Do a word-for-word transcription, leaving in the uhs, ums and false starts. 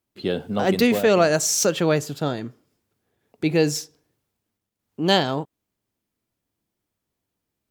If your I do working. feel like that's such a waste of time. Because now